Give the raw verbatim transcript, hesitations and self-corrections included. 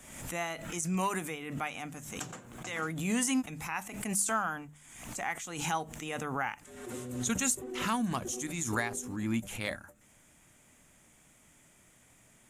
that is motivated by empathy. They're using empathic concern to actually help the other rat. So just how much do these rats really care?